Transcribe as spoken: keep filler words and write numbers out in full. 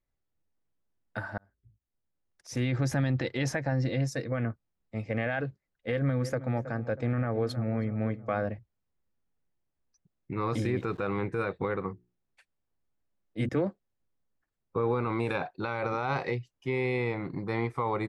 Ajá. Sí, justamente esa canción, ese, bueno, en general, él me gusta cómo canta, tiene una voz muy, muy padre. No, sí, ¿Y, totalmente de acuerdo. ¿y tú? Pues bueno, mira, la verdad es que de mis favoritos